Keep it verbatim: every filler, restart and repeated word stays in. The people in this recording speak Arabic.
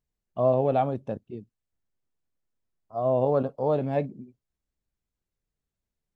اه هو اللي عمل التركيب. اه هو اللي هو اللي مهاجم.